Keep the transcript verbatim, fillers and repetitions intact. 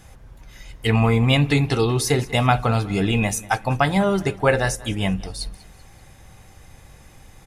El movimiento introduce el tema con los violines acompañados de cuerdas y vientos.